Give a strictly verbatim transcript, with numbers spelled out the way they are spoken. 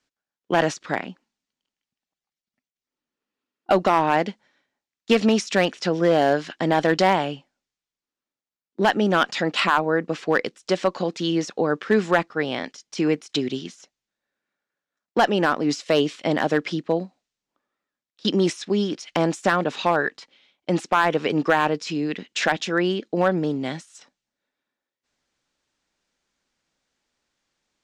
Let us pray. O God, give me strength to live another day. Let me not turn coward before its difficulties or prove recreant to its duties. Let me not lose faith in other people. Keep me sweet and sound of heart in spite of ingratitude, treachery, or meanness.